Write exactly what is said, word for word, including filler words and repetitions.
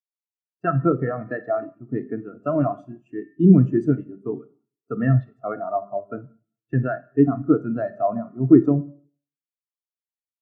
这堂课可以让你在家里就可以跟着张伟老师学英文学测里的作文，怎么样写才会拿到高分。现在这堂课正在早鸟优惠中。